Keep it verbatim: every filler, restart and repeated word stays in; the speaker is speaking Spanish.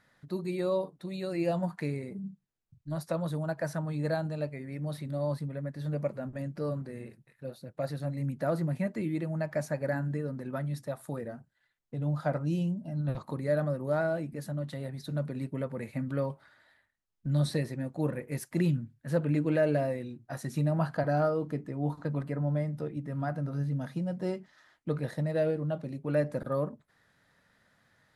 Tú que yo, tú y yo, digamos que no estamos en una casa muy grande en la que vivimos, sino simplemente es un departamento donde los espacios son limitados. Imagínate vivir en una casa grande donde el baño esté afuera, en un jardín, en la oscuridad de la madrugada y que esa noche hayas visto una película, por ejemplo, no sé, se me ocurre, Scream, esa película, la del asesino enmascarado que te busca en cualquier momento y te mata. Entonces imagínate lo que genera ver una película de terror